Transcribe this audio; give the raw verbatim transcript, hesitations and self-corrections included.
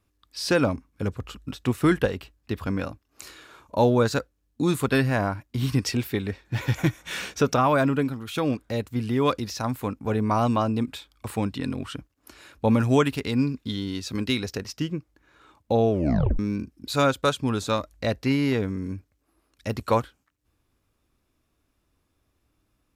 selvom, eller på, du følte dig ikke deprimeret. Og altså, ud fra det her ene tilfælde, så drager jeg nu den konklusion, at vi lever i et samfund, hvor det er meget, meget nemt at få en diagnose. Hvor man hurtigt kan ende i, som en del af statistikken. Og øhm, så er spørgsmålet så, er det, øhm, er det godt?